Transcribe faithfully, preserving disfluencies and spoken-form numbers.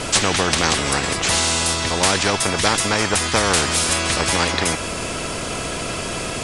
Snowbird Mountain Range. The lodge opened about May the third of nineteen